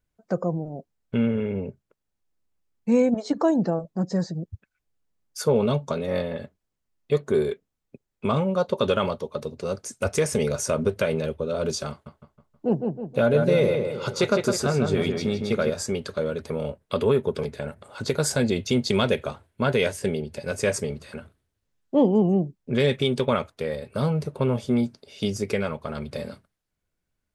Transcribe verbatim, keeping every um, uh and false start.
たかも。うん。えー、短いんだ、夏休み。そう、なんかね、よく漫画とかドラマとかだと夏、夏休みがさ、舞台になることあるじゃん。うん。で、あれで、はちがつさんじゅういちにちが休みとか言われても、あ、どういうことみたいな。はちがつさんじゅういちにちまでか。まで休みみたいな、夏休みみたいな。うんうんうん。で、ピンとこなくて、なんでこの日に、日付なのかなみたいな。